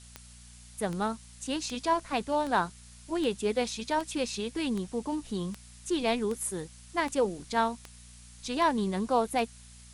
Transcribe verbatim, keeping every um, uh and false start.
怎么，前十招太多了？我也觉得十招确实对你不公平。既然如此，那就五招。只要你能够在